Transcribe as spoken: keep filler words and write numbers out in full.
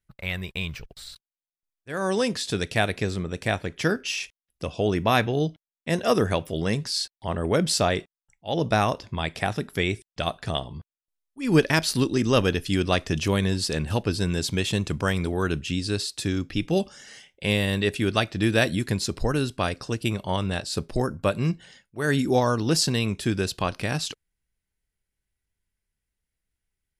and the angels. There are links to the Catechism of the Catholic Church, the Holy Bible, and other helpful links on our website, all about my catholic faith dot com. We would absolutely love it if you would like to join us and help us in this mission to bring the word of Jesus to people. And if you would like to do that, you can support us by clicking on that support button where you are listening to this podcast.